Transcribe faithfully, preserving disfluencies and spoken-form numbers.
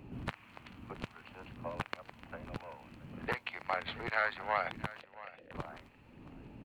Nick, you might sweetheart your wife.